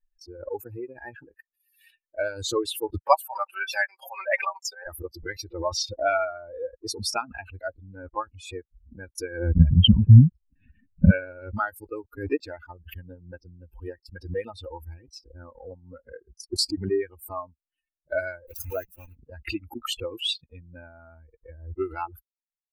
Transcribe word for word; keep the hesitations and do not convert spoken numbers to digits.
de overheden eigenlijk. Uh, zo is bijvoorbeeld het platform dat we zijn begonnen in Engeland, uh, ja, voordat de Brexit er was, uh, is ontstaan eigenlijk uit een uh, partnership met uh, de Engelse overheid. Uh, maar bijvoorbeeld ook uh, dit jaar gaan we beginnen met een project met de Nederlandse overheid uh, om uh, het, het stimuleren van uh, het gebruik van ja, clean cook stoves in uh, uh, rurale